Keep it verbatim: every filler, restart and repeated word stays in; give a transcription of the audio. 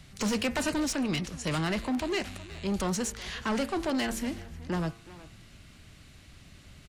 Entonces, ¿qué pasa con los alimentos? Se van a descomponer. Entonces, al descomponerse, la bacteria